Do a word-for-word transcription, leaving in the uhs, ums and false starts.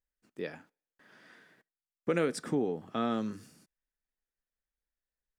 Yeah. But no, it's cool. Um,